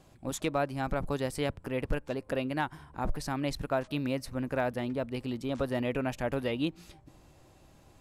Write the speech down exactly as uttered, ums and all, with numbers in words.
उसके बाद यहाँ पर आपको जैसे आप क्रिएट पर क्लिक करेंगे ना, आपके सामने इस प्रकार की इमेज बनकर आ जाएंगी। आप देख लीजिए यहाँ पर जनरेट होना स्टार्ट हो जाएगी।